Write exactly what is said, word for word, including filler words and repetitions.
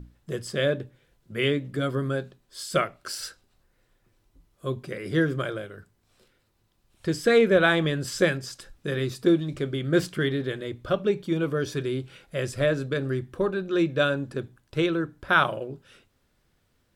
that said, "Big government sucks." Okay, here's my letter. To say that I'm incensed that a student can be mistreated in a public university, as has been reportedly done to Taylor Powell,